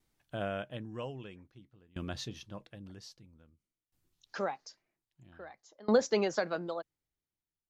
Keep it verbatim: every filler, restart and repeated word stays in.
uh, enrolling people in your message, not enlisting them. Correct. Yeah. Correct. Enlisting is sort of a military